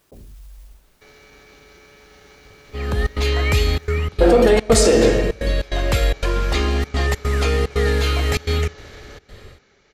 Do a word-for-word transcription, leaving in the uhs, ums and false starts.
Eu tô bem, você?